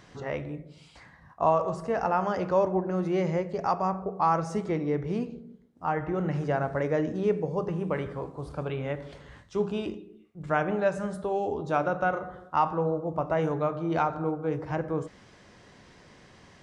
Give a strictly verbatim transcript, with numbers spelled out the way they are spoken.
जाएगी। और उसके अलावा एक और गुड न्यूज़ ये है कि अब आपको आरसी के लिए भी आरटीओ नहीं जाना पड़ेगा। ये बहुत ही बड़ी खुशखबरी है, क्योंकि ड्राइविंग लाइसेंस तो ज़्यादातर आप लोगों को पता ही होगा कि आप लोगों के घर पे